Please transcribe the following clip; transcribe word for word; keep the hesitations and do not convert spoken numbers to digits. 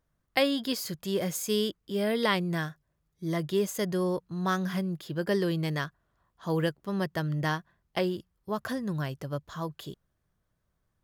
ꯑꯩꯒꯤ ꯁꯨꯇꯤ ꯑꯁꯤ ꯑꯦꯌꯔꯂꯥꯏꯟꯅ ꯂꯒꯦꯖ ꯑꯗꯨ ꯃꯥꯡꯍꯟꯈꯤꯕꯒ ꯂꯣꯏꯅꯅ ꯍꯧꯔꯛꯄ ꯃꯇꯝꯗ ꯑꯩ ꯋꯥꯈꯜ ꯅꯨꯡꯉꯥꯏꯇꯕ ꯐꯥꯎꯈꯤ ꯫